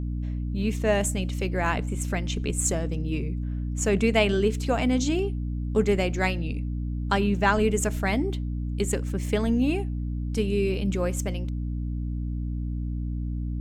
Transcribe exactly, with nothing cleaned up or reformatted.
You first need to figure out if this friendship is serving you. So do they lift your energy or do they drain you? Are you valued as a friend? Is it fulfilling you? Do you enjoy spending